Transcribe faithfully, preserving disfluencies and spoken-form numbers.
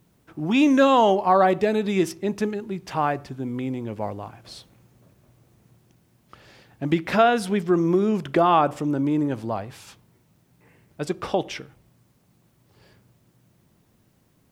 We know our identity is intimately tied to the meaning of our lives. And because we've removed God from the meaning of life, as a culture,